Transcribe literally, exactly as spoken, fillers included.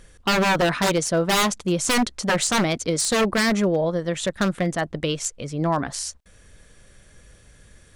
Although their height is so vast, the ascent to their summits is so gradual that their circumference at the base is enormous.